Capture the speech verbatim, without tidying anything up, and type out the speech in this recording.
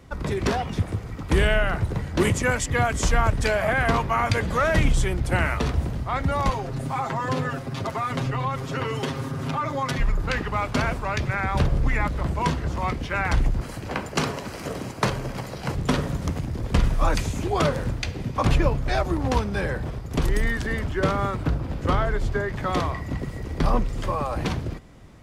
Up to Dutch? Yeah, we just got shot to hell by the Greys in town. I know. I heard about Sean too. I don't want to even think about that right now. We have to focus on Jack. I swear, I'll kill everyone there. Easy, John. Try to stay calm. I'm fine.